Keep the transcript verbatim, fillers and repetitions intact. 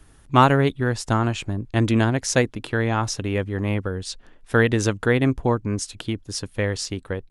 Moderate your astonishment, and do not excite the curiosity of your neighbors, for it is of great importance to keep this affair secret.